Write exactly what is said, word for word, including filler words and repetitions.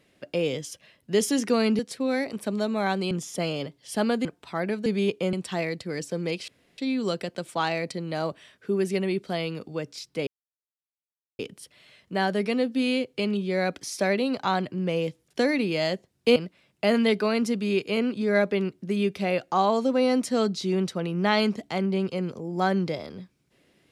Ace. This is going to tour, and some of them are on the insane. Some of them are part of the entire tour, so make sure you look at the flyer to know who is going to be playing which dates. Now, they're going to be in Europe starting on May thirtieth, in, and they're going to be in Europe and the U K all the way until June twenty-ninth, ending in London.